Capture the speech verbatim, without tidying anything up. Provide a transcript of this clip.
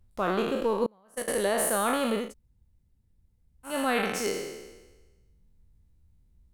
பள்ளிக்கு போகும் அவசரத்துல சாணியை மிதிச்சு ஆயிடுச்சு.